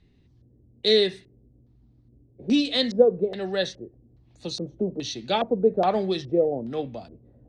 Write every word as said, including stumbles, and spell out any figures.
if he ends up getting arrested for some stupid shit, God forbid, I don't wish jail on nobody.